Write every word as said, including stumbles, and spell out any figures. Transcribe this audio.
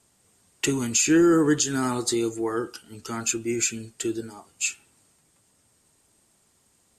To ensure originality of work and contribution to the knowledge.